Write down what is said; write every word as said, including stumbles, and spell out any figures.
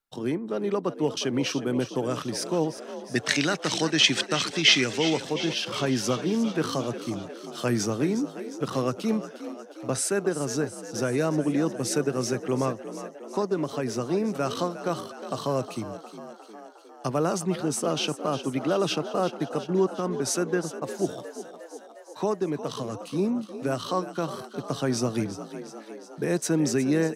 ואני לא בטוח שמישהו באמת טורח לזכור. בתחילת החודש הבטחתי שיבואו החודש חייזרים וחרקים. חייזרים וחרקים בסדר הזה. זה היה אמור להיות בסדר הזה, כלומר, קודם החייזרים ואחר כך החרקים. אבל אז נכנסה השפעת, ובגלל השפעת תקבלו אותם בסדר הפוך. קודם את החרקים ואחר כך את החייזרים. בעצם זה יהיה